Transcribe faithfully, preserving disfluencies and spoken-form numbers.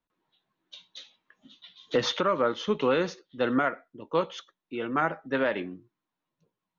Es troba al sud-oest del mar d'Okhotsk i el mar de Bering.